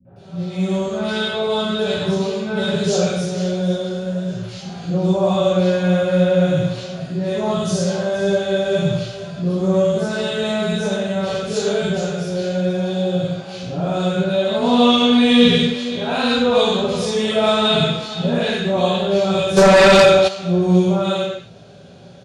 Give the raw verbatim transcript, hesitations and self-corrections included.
نیونه کن نشسته دوباره نمازه نوروزه زینب شکسته در آمی در با مصیبت نگاه